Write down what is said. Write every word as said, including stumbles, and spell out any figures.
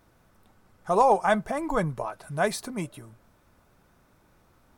Hello, I'm Penguin Bot. Nice to meet you.